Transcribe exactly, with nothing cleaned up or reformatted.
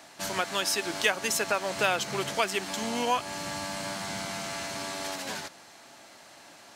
Il faut maintenant essayer de garder cet avantage pour le troisième tour.